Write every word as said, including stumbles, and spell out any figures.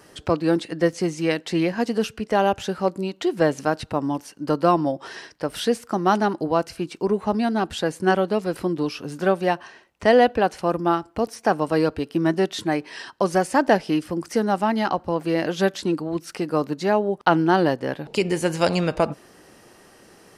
podjąć decyzję, czy jechać do szpitala, przychodni, czy wezwać pomoc do domu. To wszystko ma nam ułatwić uruchomiona przez Narodowy Fundusz Zdrowia teleplatforma podstawowej opieki medycznej. O zasadach jej funkcjonowania opowie rzecznik łódzkiego oddziału Anna Leder. Kiedy zadzwonimy pod